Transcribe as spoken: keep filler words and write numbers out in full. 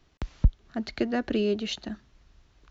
а ты когда приедешь то